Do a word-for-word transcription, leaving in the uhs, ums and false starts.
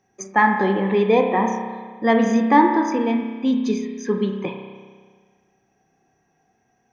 Estantoj ridetas, la vizitanto silentiĝis subite.